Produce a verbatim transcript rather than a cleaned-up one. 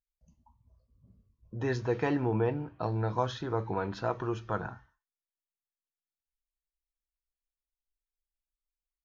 Des d'aquell moment el negoci va començar a prosperar.